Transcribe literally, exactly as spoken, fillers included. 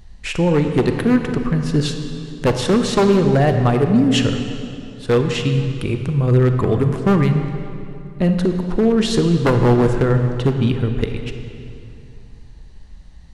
Story, it occurred to the princess that so silly a lad might amuse her. So she gave the mother a golden florin and took poor silly Bobo with her to be her page.